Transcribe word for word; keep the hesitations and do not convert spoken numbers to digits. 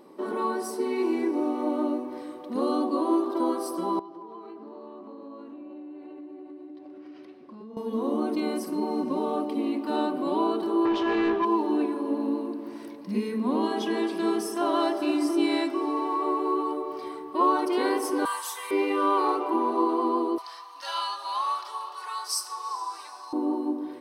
Колодец глубокий, как воду живую, ты можешь достать из снегу. Отец наш Иаков дал воду простую.